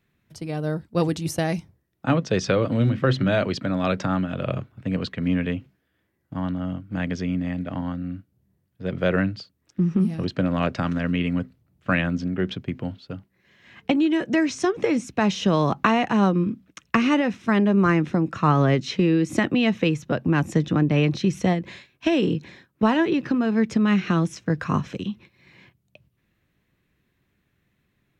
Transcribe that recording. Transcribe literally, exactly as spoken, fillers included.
together, what would you say? I would say so. When we first met, we spent a lot of time at, uh, I think it was Community on a magazine and on, is that Veterans? Mm-hmm. Yeah. So we spent a lot of time there meeting with friends and groups of people. So, and you know, there's something special. I um I had a friend of mine from college who sent me a Facebook message one day, and she said, "Hey, why don't you come over to my house for coffee?"